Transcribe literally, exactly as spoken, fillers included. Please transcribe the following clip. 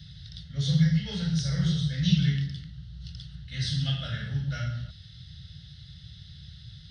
Los Objetivos del Desarrollo Sostenible, que es un mapa de ruta